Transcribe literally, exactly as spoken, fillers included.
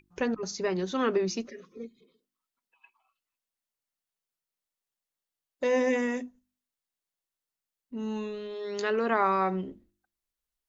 Prendo lo stipendio, sono una babysitter. Eh, mm, allora,